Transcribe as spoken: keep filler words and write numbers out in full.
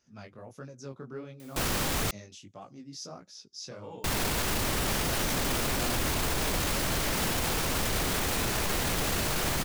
my girlfriend at Zilker Brewing, you know, and she bought me these socks. So. Oh.